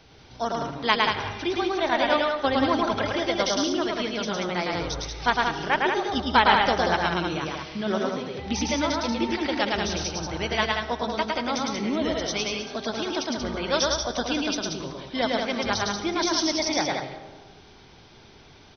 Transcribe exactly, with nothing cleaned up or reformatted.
Horno, placa, frigo y fregadero por el módico precio de dos mil novecientos noventa euros. Fácil, rápido y para toda la familia. No lo dude. Visítenos en Virgen del Camino seis, Pontevedra, o contáctenos en el nueve ocho seis, ocho cinco dos, ocho cero cinco. Le ofrecemos la solución a sus necesidades.